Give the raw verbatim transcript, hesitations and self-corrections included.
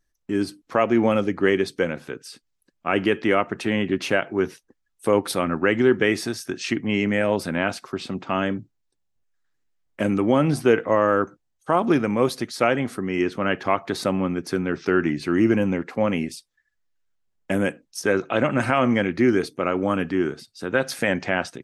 is probably one of the greatest benefits. I get the opportunity to chat with folks on a regular basis that shoot me emails and ask for some time. And the ones that are probably the most exciting for me is when I talk to someone that's in their thirties or even in their twenties and that says, I don't know how I'm going to do this, but I want to do this. So that's fantastic.